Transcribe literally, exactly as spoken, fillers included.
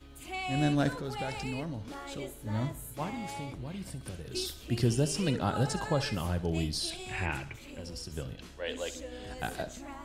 And then life goes back to normal. So, you know, why do you think? Why do you think that is? Because that's something. I, that's a question I've always had as a civilian, right? Like, I,